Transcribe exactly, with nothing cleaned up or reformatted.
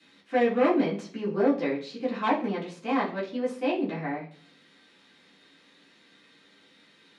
For a moment, bewildered, she could hardly understand what he was saying to her.